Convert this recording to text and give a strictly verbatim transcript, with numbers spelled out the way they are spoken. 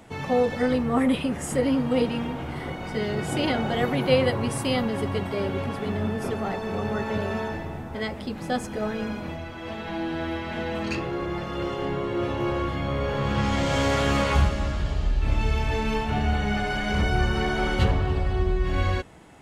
cold early morning sitting waiting to see him, but every day that we see him is a good day because we know he's surviving one more day, and that keeps us going.